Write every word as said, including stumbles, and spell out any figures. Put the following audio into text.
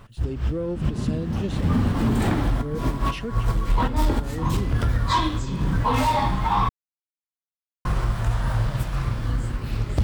as they drove to San Giuseppe, where a church was